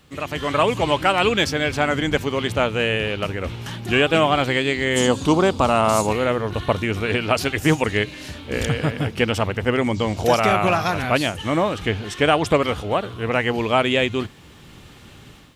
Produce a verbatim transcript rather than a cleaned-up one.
Rafa y con Raúl, como cada lunes en el Sanedrín de futbolistas del Larguero. Yo ya tengo ganas de que llegue octubre para volver a ver los dos partidos de la selección, porque eh, que nos apetece ver un montón jugar a, a España. No, no, es que, es que da gusto verles jugar. Es verdad que Bulgaria y Turquía